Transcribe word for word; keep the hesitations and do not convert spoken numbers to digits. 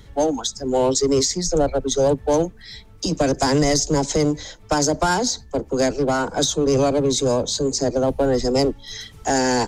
P O M, estem als inicis de la revisió del P O M i, per tant, és anar fent pas a pas per poder arribar a assolir la revisió sencera del planejament. Eh,